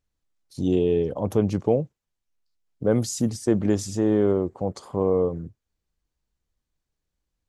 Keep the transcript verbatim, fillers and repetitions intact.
qui est Antoine Dupont. Même s'il s'est blessé euh, contre, euh,